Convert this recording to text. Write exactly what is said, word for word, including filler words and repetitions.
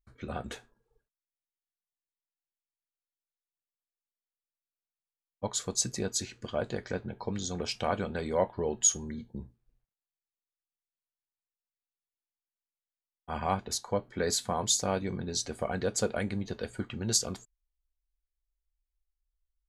geplant. Oxford City hat sich bereit erklärt, in der kommenden Saison das Stadion an der York Road zu mieten. Aha, das Court Place Farm Stadium, in das sich der Verein derzeit eingemietet hat, erfüllt die Mindestanforderungen